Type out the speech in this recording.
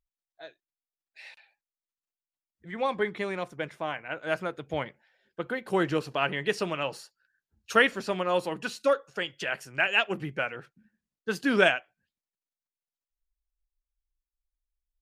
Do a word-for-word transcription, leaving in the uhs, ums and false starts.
If you want to bring Killian off the bench, fine. I, that's not the point. But get Corey Joseph out here and get someone else. Trade for someone else or just start Frank Jackson. That that would be better. Just do that.